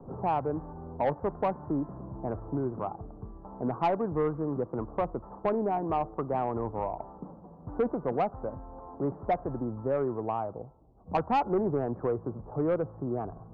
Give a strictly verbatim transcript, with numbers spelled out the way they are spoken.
cabin, ultra plush seats, and a smooth ride. And the hybrid version gets an impressive twenty-nine miles per gallon overall. Since it's a Lexus, we expect it to be very reliable. Our top minivan choice is the Toyota Sienna.